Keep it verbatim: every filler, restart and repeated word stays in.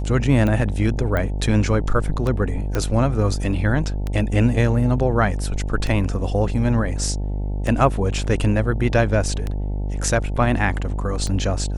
Georgiana had viewed the right to enjoy perfect liberty as one of those inherent and inalienable rights which pertain to the whole human race, and of which they can never be divested, except by an act of gross injustice.